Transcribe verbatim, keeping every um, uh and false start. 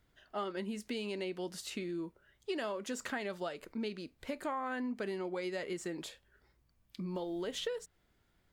Um, and he's being enabled to, you know, just kind of like maybe pick on, but in a way that isn't malicious.